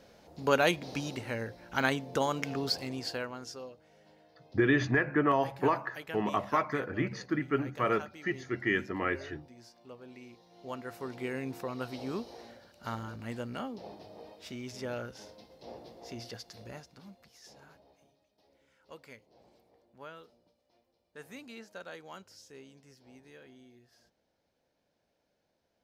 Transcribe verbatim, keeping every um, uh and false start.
but I beat her and I don't lose any servants. So er is net genoeg plak om aparte rietstrippen voor het fietsverkeer te maken. This lovely, wonderful girl in front of you, and I don't know. She's just, she's just the best. Don't be sad, baby. Okay, well, the thing is that I want to say in this video is